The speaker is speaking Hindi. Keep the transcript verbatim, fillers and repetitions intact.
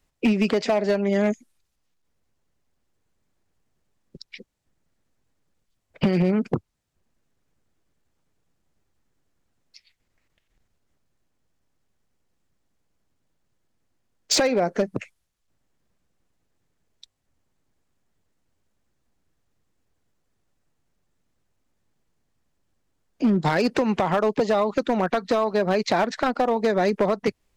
ईवी के चार्जर नहीं है। हम्म। सही बात है। भाई तुम पहाड़ों पे जाओगे तुम अटक जाओगे भाई, चार्ज कहाँ करोगे भाई, बहुत दिक्कत